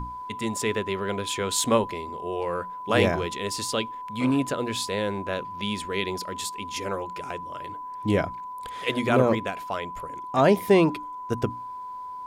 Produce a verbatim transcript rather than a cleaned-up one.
it didn't say that they were going to show smoking or language. Yeah. And it's just like, you need to understand that these ratings are just a general guideline. Yeah. And you got to you know, read that fine print. I think that the